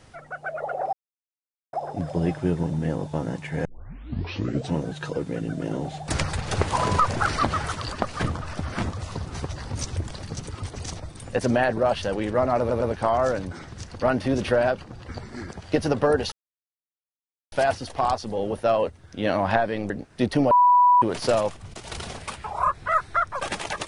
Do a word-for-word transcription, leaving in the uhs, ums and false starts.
Blake, we have one male up on that trail. It's one of those color banded males. It's a mad rush that we run out of the car and run to the trap, get to the bird as fast as possible without, you know, having to do too much to itself.